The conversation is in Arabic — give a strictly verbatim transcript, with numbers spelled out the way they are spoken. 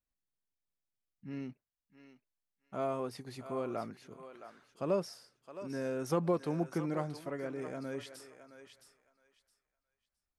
امم. اه، هو سيكو سيكو هو اللي عامل شغل. خلاص، نظبط وممكن نروح نتفرج عليه، انا قشطة.